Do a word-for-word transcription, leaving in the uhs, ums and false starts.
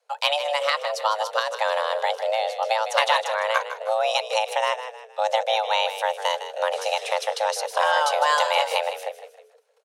Anything that happens while this pod's going on, breaking news, we'll be able to talk about tomorrow night. Will we get paid for that? Would there be a way for that money to get transferred to us if we were to well, demand payment?